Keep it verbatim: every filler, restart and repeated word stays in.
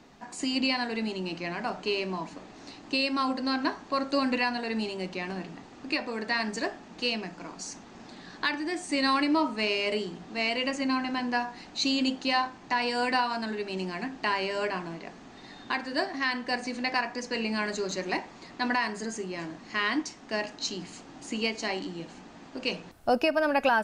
Succeed ചെയ്യുക എന്നുള്ളൊരു meaning ഒക്കെയാണ് കേട്ടോ. കെയിം ഓഫ്, കെയിം ഔട്ട് എന്ന് പറഞ്ഞാൽ പുറത്തു കൊണ്ടുവരിക എന്നുള്ളൊരു മീനിങ് ഒക്കെയാണ് വരുന്നത്. ഓക്കെ, അപ്പോൾ ഇവിടുത്തെ ആൻസർ കെയിം അക്രോസ്. അടുത്തത് സിനോണിം ഓഫ് വേറി. വേറിയുടെ സിനോണിം എന്താ? ക്ഷീണിക്കുക, ടയേർഡ് ആവുക എന്നുള്ളൊരു മീനിങ് ആണ്. ടയേർഡ് ആണ് വരിക. അടുത്തത് ഹാൻഡ് കർച്ചീഫിൻ്റെ കറക്റ്റ് സ്പെല്ലിംഗ് ആണ് ചോദിച്ചിട്ടുള്ളത്. നമ്മുടെ ആൻസർ സി ആണ്, hand kerchief, C H I E F. Okay okay അപ്പോൾ നമ്മുടെ ക്ലാസ്